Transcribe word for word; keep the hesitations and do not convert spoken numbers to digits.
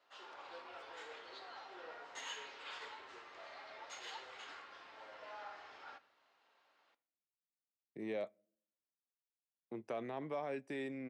Ja. Und dann haben wir halt den